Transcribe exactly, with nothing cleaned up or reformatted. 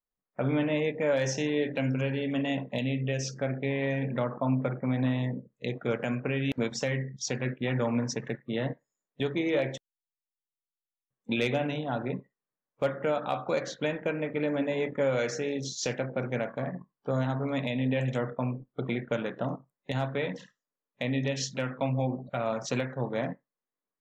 अभी मैंने एक ऐसी टेम्परेरी मैंने एनी डेस्क करके डॉट कॉम करके मैंने एक टेम्परेरी वेबसाइट सेटअप किया है, डोमेन सेटअप किया है, जो कि एक्चुअली लेगा नहीं आगे, बट आपको एक्सप्लेन करने के लिए मैंने एक ऐसे सेटअप करके रखा है। तो यहाँ पे मैं एनी डेस्क डॉट कॉम पे क्लिक कर लेता हूँ। यहाँ पे एनी डेस्क डॉट कॉम हो सेलेक्ट हो गया है।